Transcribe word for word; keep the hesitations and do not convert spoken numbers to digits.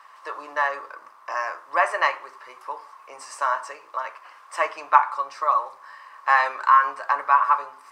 that we know uh, resonate with people in society, like taking back control, um, and, and about having